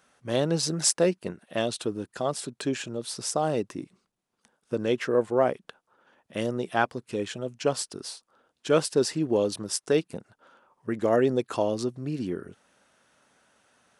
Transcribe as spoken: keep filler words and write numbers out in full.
Man is mistaken as to the constitution of society, the nature of right, and the application of justice, just as he was mistaken regarding the cause of meteors.